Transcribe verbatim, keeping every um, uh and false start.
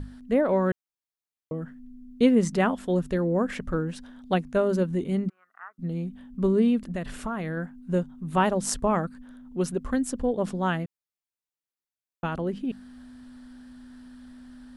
There are It is doubtful if their worshippers, like those of the Indian Agni, believed that fire, the vital spark, was the principle of life, bodily heat.